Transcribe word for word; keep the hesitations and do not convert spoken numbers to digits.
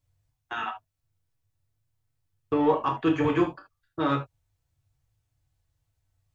हाँ, तो अब तो जो जो